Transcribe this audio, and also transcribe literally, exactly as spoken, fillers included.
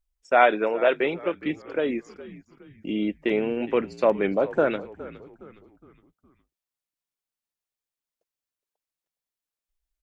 Salles é um lugar bem propício para isso. E tem um pôr do sol bem bacana.